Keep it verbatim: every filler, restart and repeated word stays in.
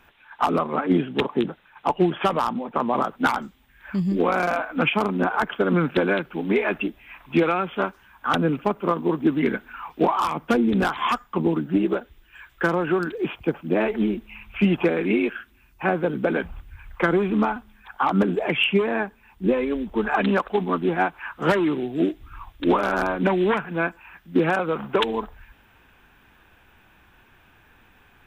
على الرئيس بورقيبة. أقول سبع مؤتمرات نعم. ونشرنا أكثر من ثلاثمائة دراسة عن الفترة البورقيبية، وأعطينا حق بورقيبة كرجل استثنائي في تاريخ هذا البلد، كاريزما، عمل أشياء لا يمكن أن يقوم بها غيره، ونوهنا بهذا الدور